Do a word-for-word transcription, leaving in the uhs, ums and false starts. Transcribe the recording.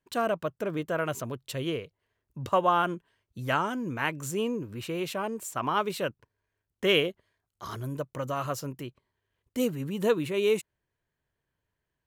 समाचारपत्रवितरणसमुच्चये भवान् यान् म्यागज़ीन् विशेषान् समाविशत् ते आनन्दप्रदाः सन्ति। ते विविधविषयेषु